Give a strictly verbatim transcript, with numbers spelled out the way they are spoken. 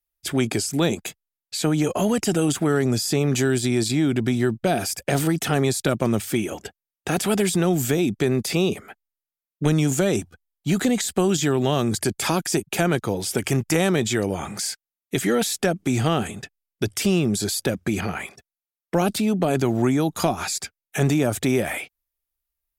its weakest link. So you owe it to those wearing the same jersey as you to be your best every time you step on the field. That's why there's no vape in team. When you vape, you can expose your lungs to toxic chemicals that can damage your lungs. If you're a step behind, the team's a step behind. Brought to you by The Real Cost and the F D A.